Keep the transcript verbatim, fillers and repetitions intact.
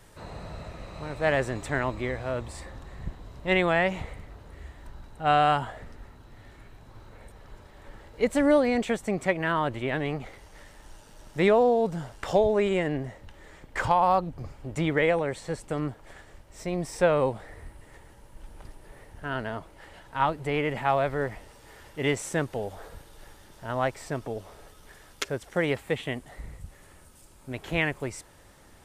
I wonder if that has internal gear hubs. Anyway, uh, it's a really interesting technology. I mean, the old pulley and cog derailleur system seems so, I don't know, outdated. However, it is simple. I like simple. So it's pretty efficient, mechanically speaking.